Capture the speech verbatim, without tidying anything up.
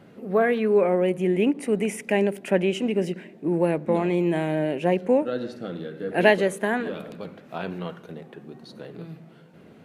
Were you already linked to this kind of tradition because you, you were born no. in uh, Jaipur? Rajasthan, yeah. Jaipur, Rajasthan? But, yeah, but I'm not connected with this kind mm. of